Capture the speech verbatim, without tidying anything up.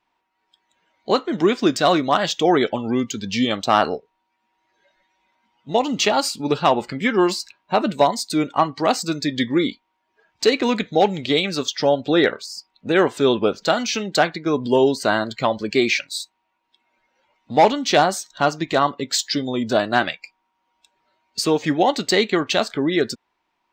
Let me briefly tell you my story en route to the G M title. Modern chess, with the help of computers, have advanced to an unprecedented degree. Take a look at modern games of strong players. They are filled with tension, tactical blows and complications. Modern chess has become extremely dynamic. So if you want to take your chess career to